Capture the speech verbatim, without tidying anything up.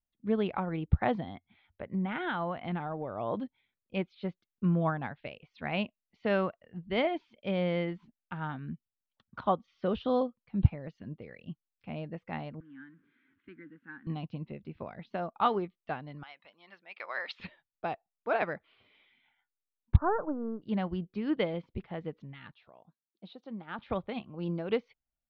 really already present. But now in our world, it's just more in our face, right? So this is um, called social comparison theory. Okay, this guy, Leon, figured this out in nineteen fifty-four. So all we've done, in my opinion, is make it worse. But whatever. Partly, you know, we do this because it's natural. It's just a natural thing. We notice